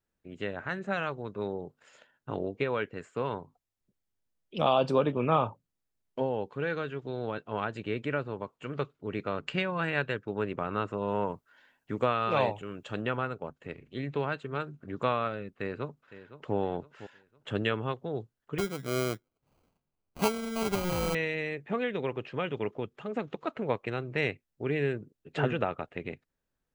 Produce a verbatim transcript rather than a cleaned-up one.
이제 한 살하고도 한 오 개월 됐어. 아, 아직 어리구나. 어, 그래가지고, 아- 어, 아직 애기라서 막 좀 더 우리가 케어해야 될 부분이 많아서 육아에 어, 좀 전념하는 것 같아. 일도 하지만 육아에 대해서 더 전념하고, 그리고 뭐, 평일에, 평일도 그렇고 주말도 그렇고 항상 똑같은 것 같긴 한데, 우리는 자주 응. 나가, 되게.